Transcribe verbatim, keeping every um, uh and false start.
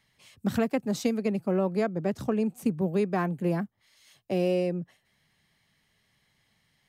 מחלקת נשים וגינקולוגיה בבית חולים ציבורי באנגליה.